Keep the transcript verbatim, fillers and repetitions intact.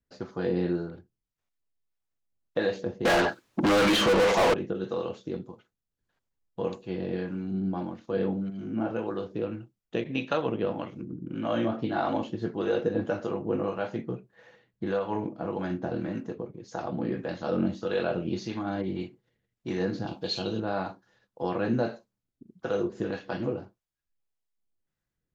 Ese fue el, el especial, uno de mis juegos favoritos de todos los tiempos. Porque, vamos, fue un, una revolución técnica, porque, vamos, no imaginábamos que se pudiera tener tantos buenos gráficos, y luego argumentalmente, porque estaba muy bien pensado, una historia larguísima y, y densa, a pesar de la horrenda traducción española.